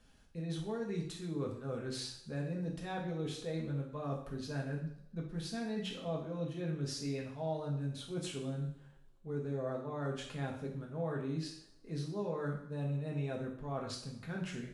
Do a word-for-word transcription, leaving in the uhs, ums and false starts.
It is worthy, too, of notice that in the tabular statement above presented, the percentage of illegitimacy in Holland and Switzerland, where there are large Catholic minorities, is lower than in any other Protestant country.